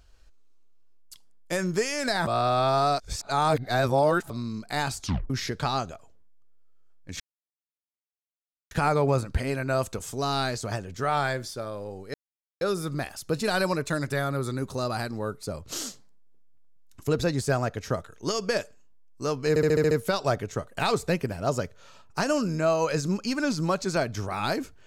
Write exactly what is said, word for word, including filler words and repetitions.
And then uh, I've already asked to Chicago. And Chicago wasn't paying enough to fly, so I had to drive. So it, it was a mess. But, you know, I didn't want to turn it down. It was a new club. I hadn't worked. So Flip said, you sound like a trucker. A little bit. A little bit. It, it, it felt like a trucker. And I was thinking that. I was like, I don't know. As Even as much as I drive,